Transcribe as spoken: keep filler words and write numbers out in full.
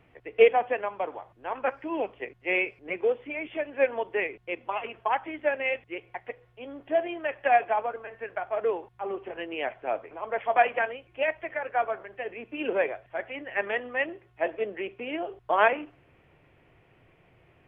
এটা হচ্ছে number one. Number two হচ্ছে যে নেগোসিয়েশনস এর মধ্যে এই বাই পার্টিজানের যে একটা ইন্টারিম একটা গভর্নমেন্টের ব্যাপারেও আলোচনা নিয়ে আসতে হবে। আমরা সবাই জানি কেয়ারটেকার গভর্নমেন্টটা রিপিল হয়ে গেছে। Thirteen amendment has been repeal by